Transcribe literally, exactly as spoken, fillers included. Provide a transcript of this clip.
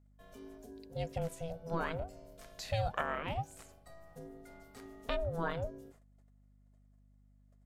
You can see one, two eyes, and one